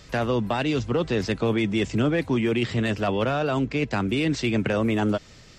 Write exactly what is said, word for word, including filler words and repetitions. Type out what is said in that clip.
detectado varios brotes de COVID diecinueve cuyo origen es laboral, aunque también siguen predominando